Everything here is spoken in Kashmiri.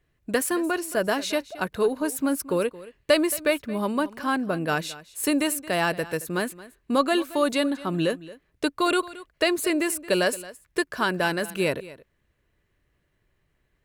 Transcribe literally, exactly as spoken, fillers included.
دسمبر سداہ شتھ اٹھووُہ ہَس منٛز کوٚر تٔمِس پٮ۪ٹھ محمد خان بنگاش سٕنٛدِس قیادتس منٛز مۄغل فوجن حملہٕ تہٕ کوٚرُکھ تٔمۍ سٕنٛدِس قٕلعس تہٕ خاندانس گیرٕ۔